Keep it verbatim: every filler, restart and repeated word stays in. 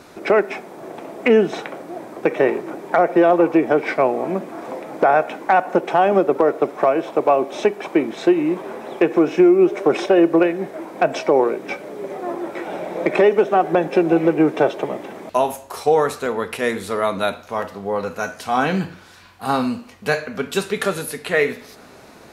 The church is the cave. Archaeology has shown that at the time of the birth of Christ, about six B C, it was used for stabling and storage. A cave is not mentioned in the New Testament. Of course there were caves around that part of the world at that time, um, that, but just because it's a cave